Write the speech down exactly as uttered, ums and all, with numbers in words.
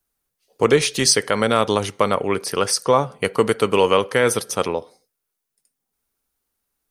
Po dešti se kamenná dlažba na ulici leskla, jako by to bylo velké zrcadlo.